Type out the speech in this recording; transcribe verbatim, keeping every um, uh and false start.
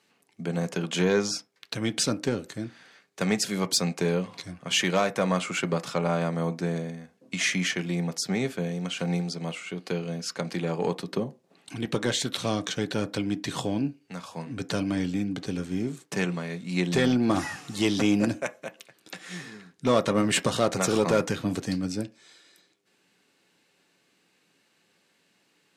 בין היתר ג'אז. תמיד פסנתר, כן? תמיד סביב הפסנתר. כן. השירה הייתה משהו שבהתחלה היה מאוד אישי שלי עם עצמי, ועם השנים זה משהו שיותר הסכמתי להראות אותו. אני פגשתי אותך כשהיית תלמיד תיכון. נכון. בתלמה ילין בתל אביב. תלמה ילין. תלמה ילין. לא, אתה במשפחה, אתה צריך לדעת איך מבטאים את זה.